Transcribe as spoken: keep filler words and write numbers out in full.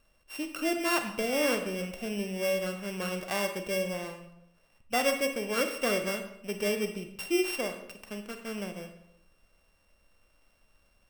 She could not bear the impending load on her mind all the day long. Better get the worst over. The day would be too short to comfort her mother.